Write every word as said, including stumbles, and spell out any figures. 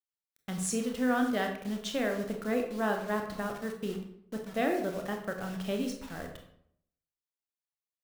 and seated her on deck in a chair with a great rug wrapped about her feet, with very little effort on Katie's part.